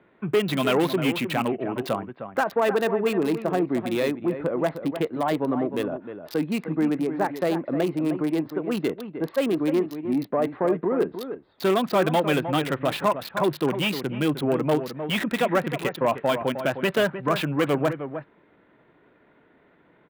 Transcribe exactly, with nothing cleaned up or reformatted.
binging on their awesome YouTube channel all the time. That's why whenever we release a homebrew video, we put a recipe kit live on the Malt Miller, so you can brew with the exact same amazing ingredients that we did, the same ingredients used by pro brewers. So alongside the Malt Miller's Nitro Flush hops, cold stored yeast and milled to order malts, you can pick up recipe kits for our Five Points Best Bitter, Russian River West